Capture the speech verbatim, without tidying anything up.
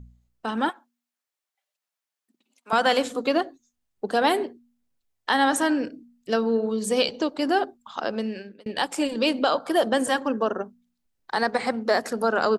فاهمه؟ بقعد الفه كده. وكمان انا مثلا لو زهقت وكده خ- من من اكل البيت بقى وكده، بنزل اكل بره. انا بحب اكل بره قوي